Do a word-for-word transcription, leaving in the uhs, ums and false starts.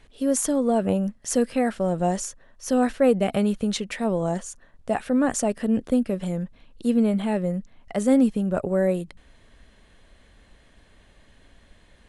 He was so loving, so careful of us, so afraid that anything should trouble us, that for months I couldn't think of him, even in heaven, as anything but worried.